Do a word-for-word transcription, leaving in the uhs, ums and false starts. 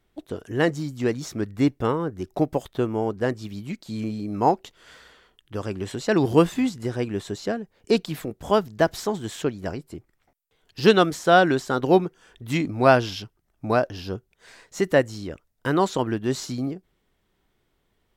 L'individualisme dépeint des comportements d'individus qui manquent de règles sociales ou refusent des règles sociales et qui font preuve d'absence de solidarité. Je nomme ça le syndrome du moi-je, moi-je, c'est-à-dire un ensemble de signes